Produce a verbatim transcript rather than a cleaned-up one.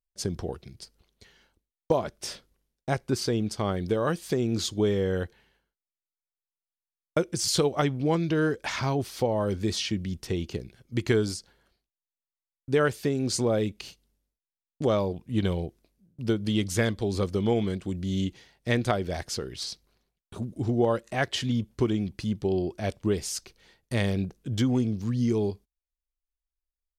It's important. But at the same time, there are things where, uh, so I wonder how far this should be taken, because there are things like, well, you know, the, the examples of the moment would be anti-vaxxers who, who are actually putting people at risk and doing real